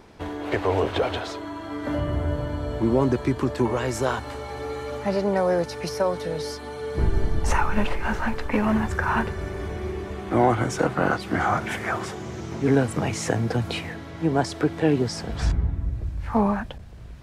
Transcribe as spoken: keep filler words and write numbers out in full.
People will judge us. We want the people to rise up. I didn't know we were to be soldiers. Is that what it feels like to be one with God? No one has ever asked me how it feels. You love my son, don't you? You must prepare yourselves. For what?